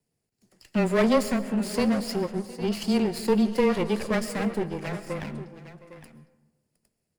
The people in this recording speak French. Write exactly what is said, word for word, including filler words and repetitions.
On voyait s'enfoncer dans ces rues les files solitaires et décroissantes de lanterne.